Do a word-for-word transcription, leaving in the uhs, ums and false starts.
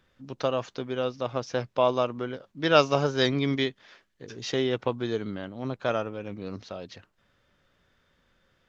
Bu tarafta biraz daha sehpalar, böyle biraz daha zengin bir e, şey yapabilirim yani. Ona karar veremiyorum sadece.